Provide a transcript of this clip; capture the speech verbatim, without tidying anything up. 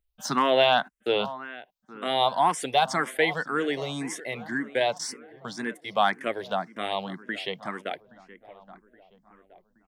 and all that. The, um, awesome. That's our favorite early leans and group bets presented to you by Covers dot com. We appreciate Covers dot com.